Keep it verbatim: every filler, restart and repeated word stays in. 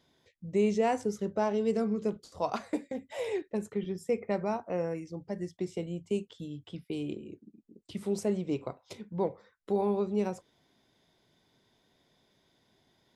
Déjà, ce serait pas arrivé dans mon top trois parce que je sais que là-bas, heu, ils ont pas des spécialités qui qui fait qui font saliver, quoi. Bon, pour en revenir à ce